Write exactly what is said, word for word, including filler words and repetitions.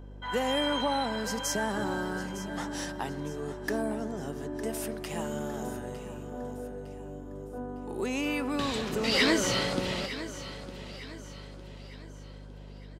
There was a time I knew a girl of a different kind. We ruled the because, world. Because, because, because,